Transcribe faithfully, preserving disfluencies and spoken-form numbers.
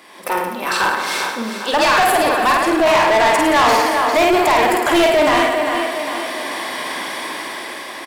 กันเนี่ยค่ะแล้วมันก็สนุกมากขึ้นด้วยเวลาที่เราเล่นด้วยกันแล้วก็เครียดด้วยนะ